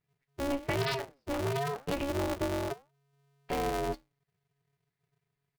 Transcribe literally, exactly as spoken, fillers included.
Mesela sinemaya ilgili olduğunu e,